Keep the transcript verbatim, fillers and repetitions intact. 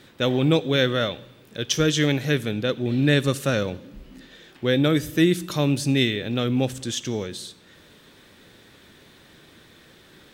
that will not wear out, a treasure in heaven that will never fail, where no thief comes near and no moth destroys.